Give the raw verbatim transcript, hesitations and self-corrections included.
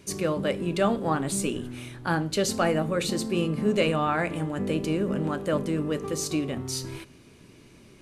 skill that you don't want to see, um, just by the horses being who they are and what they do and what they'll do with the students.